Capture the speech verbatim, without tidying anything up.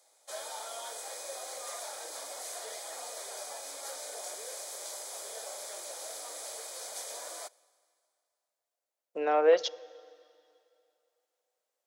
No, de hecho.